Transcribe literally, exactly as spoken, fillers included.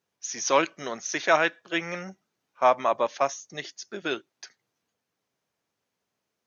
Sie sollten uns Sicherheit bringen, haben aber fast nichts bewirkt.